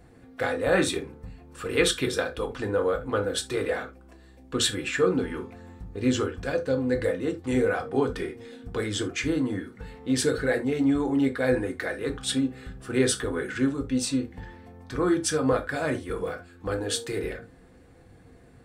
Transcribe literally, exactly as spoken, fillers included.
Калязин – фрески затопленного монастыря, посвященную результатам многолетней работы по изучению и сохранению уникальной коллекции фресковой живописи Троица-Макарьева монастыря.